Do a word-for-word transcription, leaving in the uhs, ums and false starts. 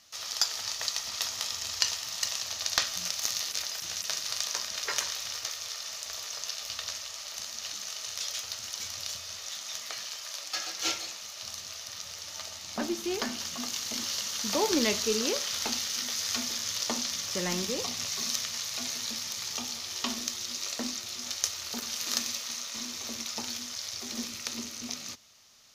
अब इसे दो मिनट के लिए चलाएंगे।